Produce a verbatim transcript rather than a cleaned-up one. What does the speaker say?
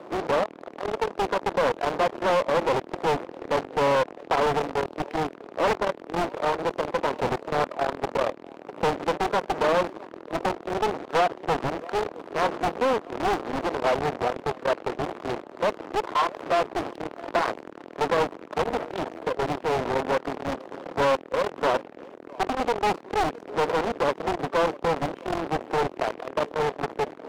Diba? And you can take up the boat. And that's why I believe because like the thousand boats, which is all that is on the center console, it's not on the boat. So you can take up the boat, you can even drop the vehicle. Now you do use even while you want to drop the vehicle, but it has that to keep back. Because when you see the initial World War Two the aircraft, sitting in those streets was only possible because the vehicle would go back. And that's why it lifted